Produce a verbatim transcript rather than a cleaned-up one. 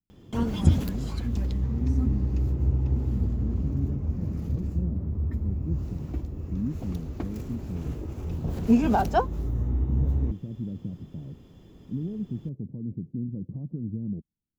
이 길 맞아? In the world of successful partnerships, names like Procter and Gamble